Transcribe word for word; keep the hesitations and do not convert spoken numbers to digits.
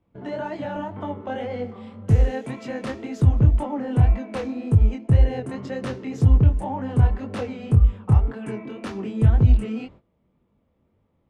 तेरा यारा तो परे तेरे पीछे जट्टी सूट पाउण लग पई तेरे पीछे जट्टी सूट पाउण लग पई आकड़ तू कुड़ियां दी ली